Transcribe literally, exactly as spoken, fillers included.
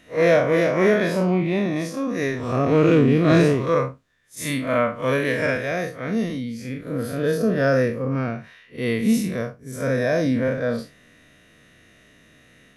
Oye, oye, oye, está muy bien eso de ah, vale, bien ahí. Sí, para poder viajar allá a España y seguir conversando de eso ya de forma eh, física, estar allá y ver